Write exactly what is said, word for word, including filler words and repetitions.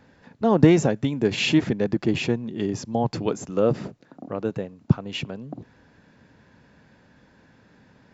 Nowadays, I think the shift in education is more towards love rather than punishment.